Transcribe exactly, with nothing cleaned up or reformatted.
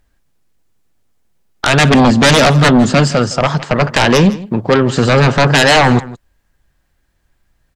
انا بالنسبه لي افضل مسلسل الصراحه اتفرجت عليه من كل المسلسلات اللي اتفرجت عليها هو